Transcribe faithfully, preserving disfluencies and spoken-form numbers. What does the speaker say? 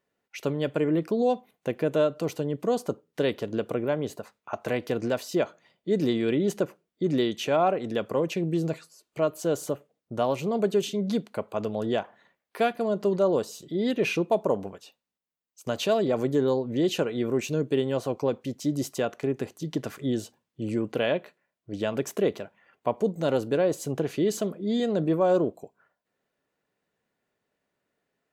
Что меня привлекло, так это то, что не просто трекер для программистов, а трекер для всех. И для юристов, и для эйч ар, и для прочих бизнес-процессов. Должно быть очень гибко, подумал я. Как им это удалось? И решил попробовать. Сначала я выделил вечер и вручную перенес около пятидесяти открытых тикетов из U-Track в Яндекс.Трекер, попутно разбираясь с интерфейсом и набивая руку.